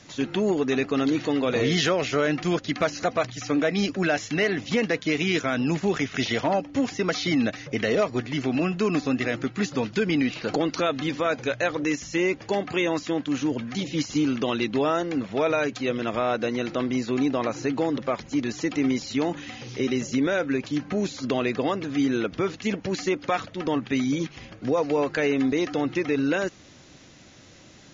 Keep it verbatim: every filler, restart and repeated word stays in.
Ce tour de l'économie congolaise. Oui, Georges, un tour qui passera par Kisangani où la S N E L vient d'acquérir un nouveau réfrigérant pour ses machines. Et d'ailleurs, Godlive Omondo nous en dira un peu plus dans deux minutes. Contrat Bivac R D C, compréhension toujours difficile dans les douanes. Voilà qui amènera Daniel Tambizoni dans la seconde partie de cette émission. Et les immeubles qui poussent dans les grandes villes, peuvent-ils pousser partout dans le pays? Bois Bois K M B tenté de l'un